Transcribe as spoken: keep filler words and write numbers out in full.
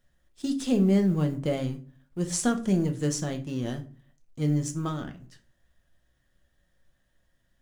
He came in one day with something of this idea in his mind.